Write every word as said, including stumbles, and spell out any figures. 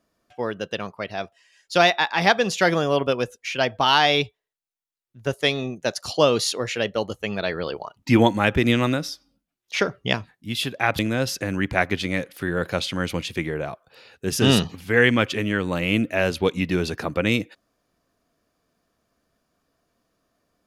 board that they don't quite have. So I, I have been struggling a little bit with, should I buy the thing that's close or should I build the thing that I really want? Do you want my opinion on this? Sure. Yeah. You should absolutely this and repackaging it for your customers once you figure it out. This is mm. very much in your lane as what you do as a company.